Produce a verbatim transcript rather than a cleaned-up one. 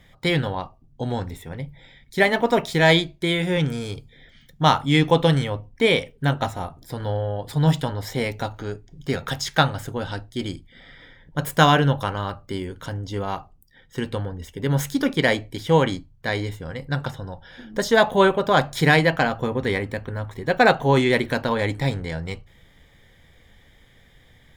っていうのは思うんですよね。嫌いなことを嫌いっていう風に、まあ言うことによって、なんかさ、その、その人の性格っていうか価値観がすごいはっきり、まあ、伝わるのかなっていう感じはすると思うんですけど、でも好きと嫌いって表裏一体ですよね。なんかその、私はこういうことは嫌いだからこういうことをやりたくなくて、だからこういうやり方をやりたいんだよね。